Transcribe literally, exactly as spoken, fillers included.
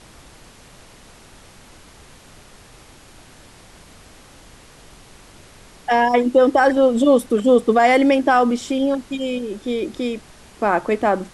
Ah, então tá ju- justo, justo. Vai alimentar o bichinho que, que, que, pá, coitado.